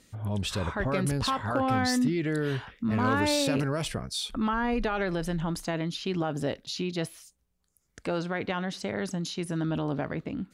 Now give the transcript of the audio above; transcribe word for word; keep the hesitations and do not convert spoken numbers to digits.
Homestead Harkins Apartments, Popcorn, Harkins Theater, and my, over seven restaurants. My daughter lives in Homestead and she loves it. She just goes right down her stairs and she's in the middle of everything.